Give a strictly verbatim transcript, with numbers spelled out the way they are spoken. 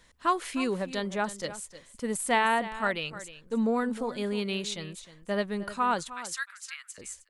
How few have done justice to the sad partings, the mournful alienations that have been caused by circumstances.